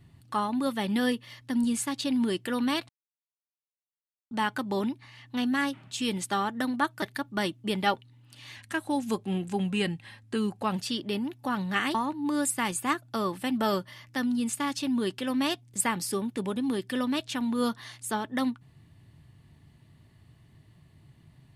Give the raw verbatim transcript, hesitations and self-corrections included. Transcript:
Có mưa vài nơi, tầm nhìn xa trên mười ki lô mét. Ba cấp bốn, ngày mai chuyển gió Đông Bắc giật cấp bảy, biển động. Các khu vực vùng biển từ Quảng Trị đến Quảng Ngãi có mưa rải rác ở ven bờ, tầm nhìn xa trên mười ki lô mét, giảm xuống từ bốn đến mười ki lô mét trong mưa, gió Đông